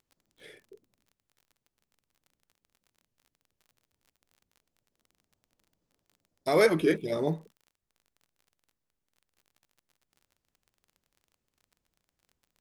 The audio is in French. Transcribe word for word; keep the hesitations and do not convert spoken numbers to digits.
Ah ouais, ok, carrément.